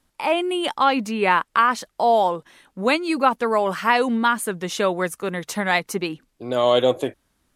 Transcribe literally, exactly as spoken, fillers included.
any idea at all when you got the role how massive the show was going to turn out to be? No, I don't think